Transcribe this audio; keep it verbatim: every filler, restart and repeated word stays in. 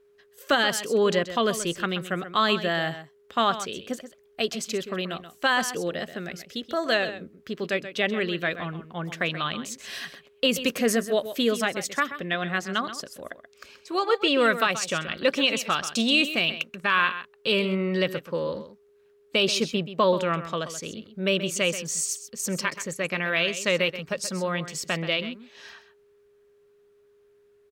first-order policy coming from either party, because H S two is probably not first order for most people, though people don't generally vote on, on train lines, is because of what feels like this trap and no one has an answer for it. So what would be your advice, John? Like, looking at this past, do you think that in Liverpool they should be bolder on policy, maybe say some, some taxes they're going to raise so they can put some more into spending?